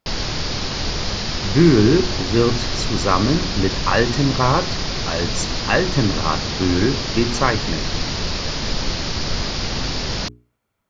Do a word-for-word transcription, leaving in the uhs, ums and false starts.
Böhl wird zusammen mit Altenrath als Altenrath-Böhl bezeichnet.